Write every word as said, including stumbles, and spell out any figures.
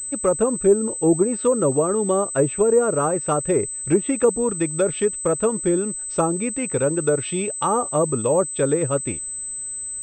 પ્રથમ ફિલ્મ ઓગણીસો નવ્વાણુંમાં ઐશ્વર્યા રાય સાથે ઋષિ કપૂર દિગ્દર્શિત પ્રથમ ફિલ્મ સાંગીતિક રંગદર્શી આ અબ લૌટ ચલે હતી.